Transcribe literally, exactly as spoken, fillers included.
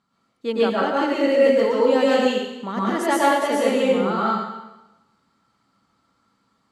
எங்க அப்பாவுக்கு இருக்கிற இந்த தோல் வியாதி மாத்திரை சாப்பிட்டா சரியாயிடுமா?